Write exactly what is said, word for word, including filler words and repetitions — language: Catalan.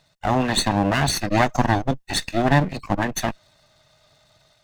A un ésser humà se li ha ocorregut escriure'm i comença a escriure.